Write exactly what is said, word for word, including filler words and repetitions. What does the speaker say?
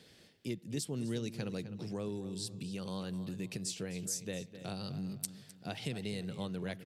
It this one really kind of like grows beyond the constraints that um, uh, him and In on the record